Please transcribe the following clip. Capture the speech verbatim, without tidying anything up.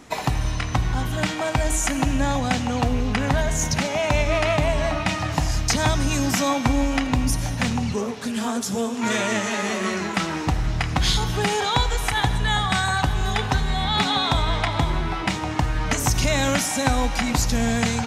I've learned my lesson, now I know where I stand. Time heals all wounds and broken hearts will mend. I've read all the signs, now I've moved along. This carousel keeps turning.